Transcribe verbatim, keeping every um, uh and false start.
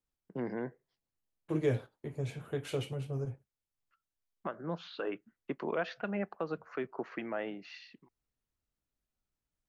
Uhum. Porquê? O que é que achas? O que é que gostaste mais de Madrid? Mano, não sei. Tipo, eu acho que também é por causa que foi que eu fui mais,